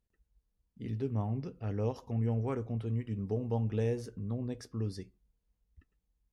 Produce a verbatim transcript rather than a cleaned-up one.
Il demande alors qu'on lui envoie le contenu d'une bombe anglaise non explosée.